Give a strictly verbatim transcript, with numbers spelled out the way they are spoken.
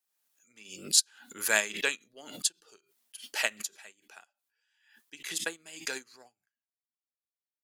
means they don't want to put pen to paper because they may go wrong.